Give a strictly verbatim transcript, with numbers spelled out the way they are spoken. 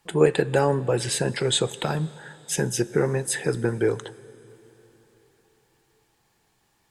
It weighted down by the centuries of time since the pyramids has been built.